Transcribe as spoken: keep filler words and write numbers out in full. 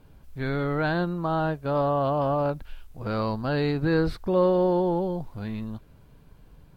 Pure and my God, well may this glowing